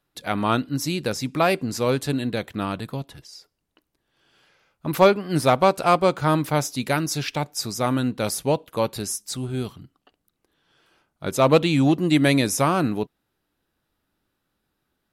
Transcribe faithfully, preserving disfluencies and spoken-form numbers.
ermahnten sie, dass sie bleiben sollten in der Gnade Gottes. Am folgenden Sabbat aber kam fast die ganze Stadt zusammen, das Wort Gottes zu hören. Als aber die Juden die Menge sahen, wo